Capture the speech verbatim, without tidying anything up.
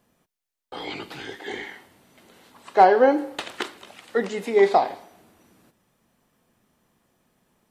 I want to play a game. Skyrim or G T A five?